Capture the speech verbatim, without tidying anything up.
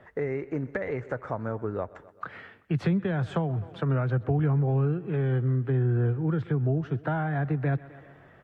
øh, end bagefter komme og rydde op. I Tingbjerg Sogn, som jo altså er et boligområde øh, ved Utterslev Mose, der er det hvert